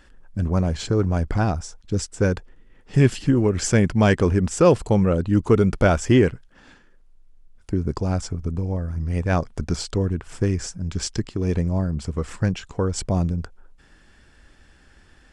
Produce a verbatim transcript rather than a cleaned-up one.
And when I showed my pass, just said, "If you were Saint Michael himself, comrade, you couldn't pass here." Through the glass of the door, I made out the distorted face and gesticulating arms of a French correspondent.